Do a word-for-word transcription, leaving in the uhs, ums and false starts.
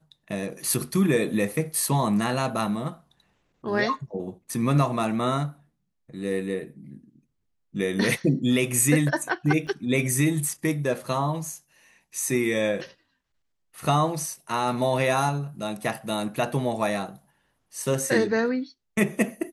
Euh, surtout le, le fait que tu sois en Alabama. Ouais. Wow! Tu sais, moi, normalement, le, le, le- le- l'exil typique, l'exil typique de France, c'est euh, France à Montréal, dans le, quart- dans le plateau Mont-Royal. Ça, Eh c'est ben oui.